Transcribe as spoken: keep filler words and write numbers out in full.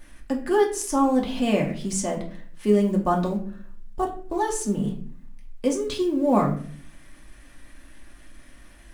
"A good solid hare," he said, feeling the bundle. "But bless me, isn't he warm?"